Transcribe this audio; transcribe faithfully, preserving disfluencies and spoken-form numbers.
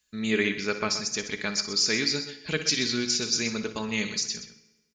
Мир и безопасность Африканского союза характеризуются взаимодополняемостью.